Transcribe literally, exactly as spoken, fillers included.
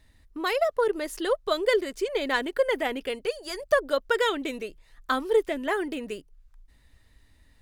మైలాపూర్ మెస్లో పొంగల్ రుచి నేను అనుకున్న దానికంటే ఎంతో గొప్పగా ఉండింది, అమృతంలా ఉండింది.